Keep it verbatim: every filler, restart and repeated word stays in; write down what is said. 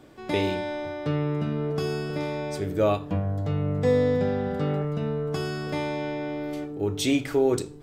B. So we've got, or G chord